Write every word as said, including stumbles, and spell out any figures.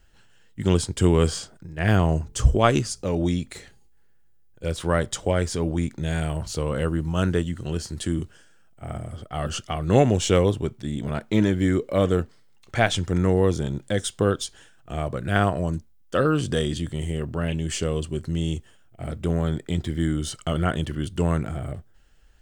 You can listen to us now twice a week. That's right, twice a week now. So every Monday you can listen to uh, our our normal shows with the when I interview other passionpreneurs and experts. Uh, but now on Thursdays you can hear brand new shows with me uh, doing interviews, uh, not interviews, doing uh,